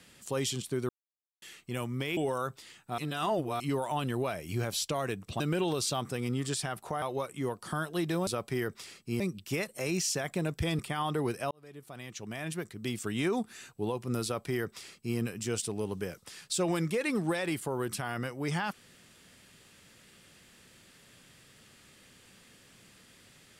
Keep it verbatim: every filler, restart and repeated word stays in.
Inflation's through the, you know, maybe or, uh, you know, uh, you're on your way. You have started in the middle of something and you just have quite out what you're currently doing up here. You can get a second opinion calendar with Elevated Financial Management. Could be for you. We'll open those up here in just a little bit. So when getting ready for retirement, we have